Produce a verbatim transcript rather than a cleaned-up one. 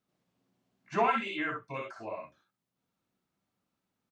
Join the Ear Book Club.